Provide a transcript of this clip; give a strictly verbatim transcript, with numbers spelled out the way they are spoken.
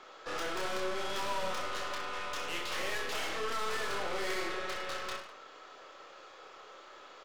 You can't keep running away.